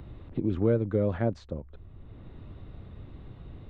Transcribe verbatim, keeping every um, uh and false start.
It was where the girl had stopped.